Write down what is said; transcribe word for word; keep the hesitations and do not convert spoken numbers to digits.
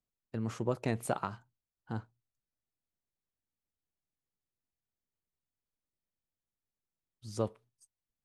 المشروبات كانت ساقعة. ها. بالظبط.